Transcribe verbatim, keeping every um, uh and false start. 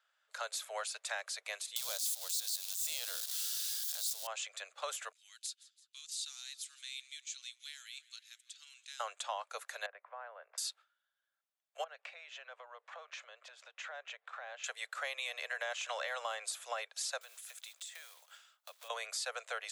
Quds Force attacks against U S forces in the theater. As the Washington Post reports, both sides remain mutually wary but have toned down talk of kinetic violence. One occasion of a rapprochement is the tragic crash of Ukrainian International Airlines Flight seven fifty-two, a Boeing seven thirty-seven